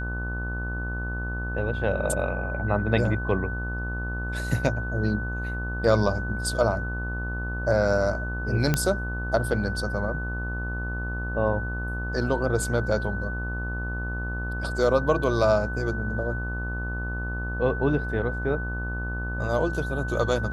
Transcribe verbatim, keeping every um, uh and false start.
يا باشا، احنا عندنا يا الجديد كله. حبيبي، يلا هديك سؤال عنه. آه النمسا، عارف النمسا تمام؟ اه. ايه اللغة الرسمية بتاعتهم بقى؟ اختيارات برضو ولا هتهبد من دماغك؟ قول اختيارات كده. انا قلت اختيارات تبقى باينة.